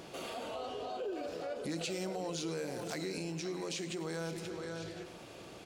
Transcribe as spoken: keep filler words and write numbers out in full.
یکی این موضوعه. اگه اینجور باشه که باید